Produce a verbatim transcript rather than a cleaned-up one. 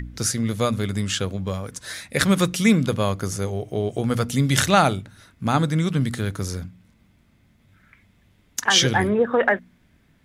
טסים לבד והילדים יישארו בארץ. איך מבטלים דבר כזה, או, או, או מבטלים בכלל? מה המדיניות במקרה כזה? אז אני יכול... אז